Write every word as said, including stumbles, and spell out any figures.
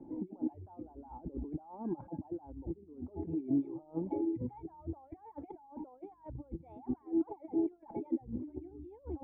Nhưng mà tại sao là là ở độ tuổi đó mà không phải là một cái người có kinh nghiệm nhiều hơn? Cái độ tuổi đó là cái độ tuổi vừa trẻ và có thể là chưa lập gia đình, chưa dướng díu